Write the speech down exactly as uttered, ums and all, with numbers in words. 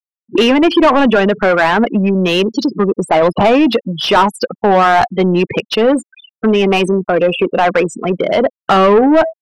Even if you don't want to join the program, you need to just look at the sales page just for the new pictures from the amazing photo shoot that I recently did. Oh